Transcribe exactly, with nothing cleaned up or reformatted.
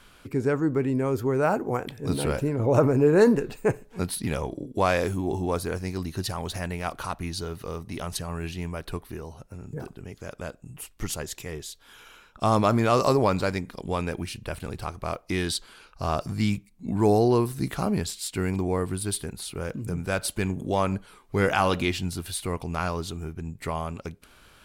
because everybody knows where that went. In That's nineteen eleven, right. It ended. That's, you know, why, who who was it? I think Li Keqiang was handing out copies of, of the Ancien Regime by Tocqueville and yeah. to, to make that, that precise case. Um, I mean, other ones, I think one that we should definitely talk about is uh, the role of the communists during the War of Resistance, right? Mm-hmm. And that's been one where allegations of historical nihilism have been drawn